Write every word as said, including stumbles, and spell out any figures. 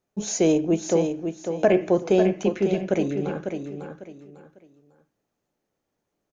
un seguito, seguito prepotenti più di prima.